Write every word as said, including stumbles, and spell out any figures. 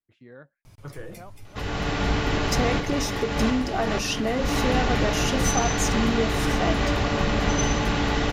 here. Okay. Täglich bedient eine Schnellfähre der Schifffahrtslinie Fred.